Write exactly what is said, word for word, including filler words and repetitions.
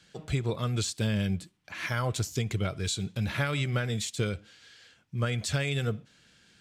help people understand how to think about this and, and how you manage to maintain an,